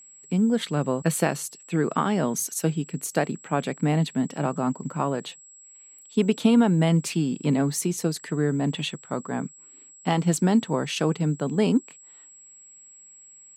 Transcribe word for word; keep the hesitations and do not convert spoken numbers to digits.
English level assessed through I E L T S so he could study project management at Algonquin College. He became a mentee in OCISO's career mentorship program, and his mentor showed him the link